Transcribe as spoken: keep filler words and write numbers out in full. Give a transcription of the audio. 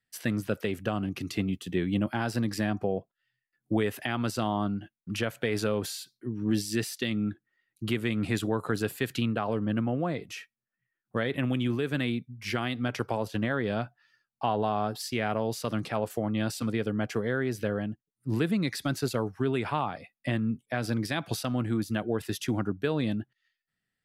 things that they've done and continue to do. You know, as an example, with Amazon, Jeff Bezos resisting giving his workers a fifteen dollars minimum wage, right? And when you live in a giant metropolitan area, a la Seattle, Southern California, some of the other metro areas they're in, living expenses are really high. And as an example, someone whose net worth is two hundred billion dollars,